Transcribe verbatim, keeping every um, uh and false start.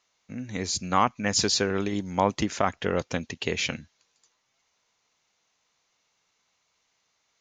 authentication is not necessarily multi-factor authentication.